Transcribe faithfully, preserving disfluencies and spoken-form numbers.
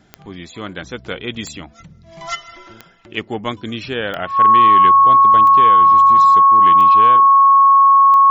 position dans cette édition. Ecobank Niger a fermé le compte bancaire Justice pour le Niger